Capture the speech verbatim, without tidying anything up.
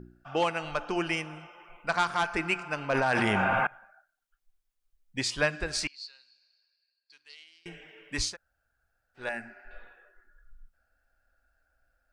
bonang matulin, nakakatinik ng malalim. This Lenten season, today, this Lent,